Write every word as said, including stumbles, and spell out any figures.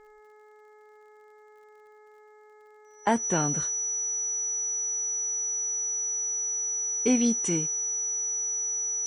Atteindre. Éviter.